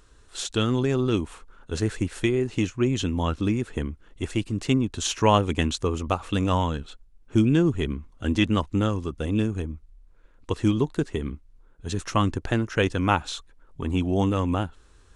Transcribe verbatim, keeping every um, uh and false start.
sternly aloof, as if he feared his reason might leave him if he continued to strive against those baffling eyes, who knew him and did not know that they knew him, but who looked at him as if trying to penetrate a mask when he wore no mask.